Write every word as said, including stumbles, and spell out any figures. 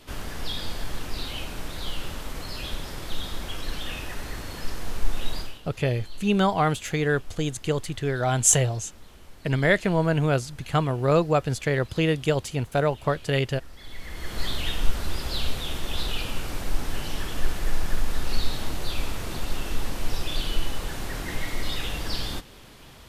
Okay, female arms trader pleads guilty to Iran sales. An American woman who has become a rogue weapons trader pleaded guilty in federal court today to